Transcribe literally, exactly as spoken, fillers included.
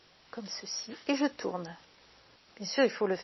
comme ceci, et je tourne. Bien sûr, il faut le